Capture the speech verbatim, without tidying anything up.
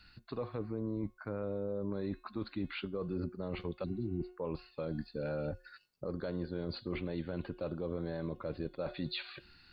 trochę wynik mojej krótkiej przygody z branżą targową w Polsce, gdzie organizując różne eventy targowe miałem okazję trafić w